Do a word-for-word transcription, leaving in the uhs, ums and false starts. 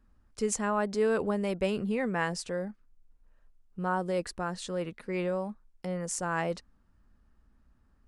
"'Tis how I do it when they bain't here, master," mildly expostulated Creedle, in an aside.